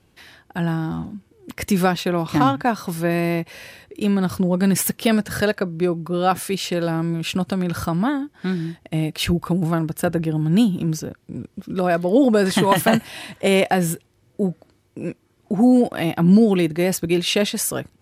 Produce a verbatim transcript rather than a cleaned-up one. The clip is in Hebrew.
על הכתיבה שלו כן. אחר כך, ואם אנחנו רגע נסכם את החלק הביוגרפי של שנות המלחמה, mm-hmm. אה, כשהוא כמובן בצד הגרמני, אם זה לא היה ברור באיזשהו אופן, אה, אז הוא, הוא אה, אמור להתגייס בגיל שש עשרה,